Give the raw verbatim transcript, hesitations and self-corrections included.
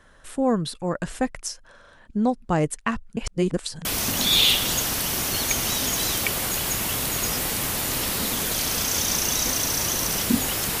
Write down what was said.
forms or effects, not by its absence.